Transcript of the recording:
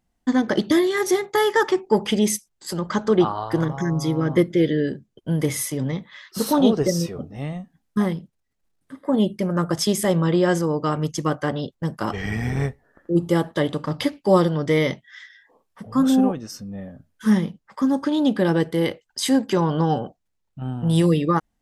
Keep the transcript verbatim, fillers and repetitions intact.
あなんかイタリア全体が結構キリスト、そのカトリックな感じは出ああ、てるんですよね。どこに行ってそうですよも、ね。はい。どこに行ってもなんか小さいマリア像が道端になんかええ、置いてあったりとか結構あるので、他の、面白いですね。はい。他の国に比べて宗教のうん。匂いは